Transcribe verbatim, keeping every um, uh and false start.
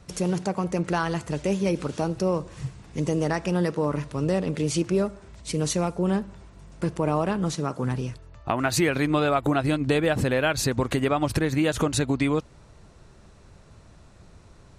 No está contemplada en la estrategia y, por tanto, entenderá que no le puedo responder. En principio, si no se vacuna, pues por ahora no se vacunaría. Aún así, el ritmo de vacunación debe acelerarse porque llevamos tres días consecutivos